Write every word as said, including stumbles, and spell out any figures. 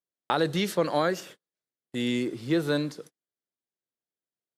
Alle die von euch, die hier sind